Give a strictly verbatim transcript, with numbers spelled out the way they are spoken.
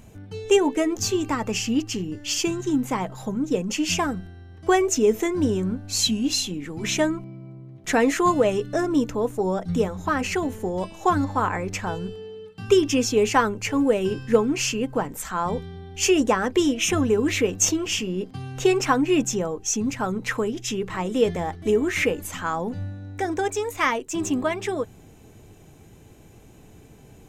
六根巨大的食指深印在红颜之上，关节分明，栩栩如生，传说为阿弥陀佛点化受佛幻化而成。地质学上称为溶石管槽，是崖壁受流水侵蚀，天长日久形成垂直排列的流水槽。更多精彩，敬请关注。